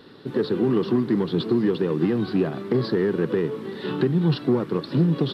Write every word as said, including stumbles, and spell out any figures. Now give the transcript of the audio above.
Que según los últimos estudios de audiencia S R P, tenemos cuatrocientos